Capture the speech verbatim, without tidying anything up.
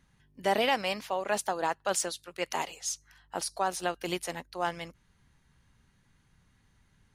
Darrerament fou restaurat pels seus propietaris, els quals la utilitzen actualment